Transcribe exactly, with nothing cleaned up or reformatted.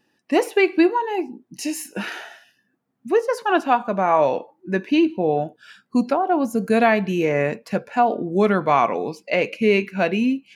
This week, we want to just, we just want to talk about the people who thought it was a good idea to pelt water bottles at Kid Cudi